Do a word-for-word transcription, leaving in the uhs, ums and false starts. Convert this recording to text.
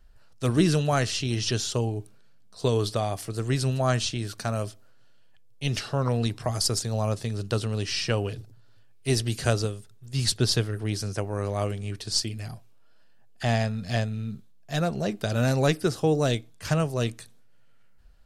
the reason why she is just so closed off, or the reason why she's kind of internally processing a lot of things and doesn't really show it, is because of these specific reasons that we're allowing you to see now. And and and I like that. And I like this whole like kind of like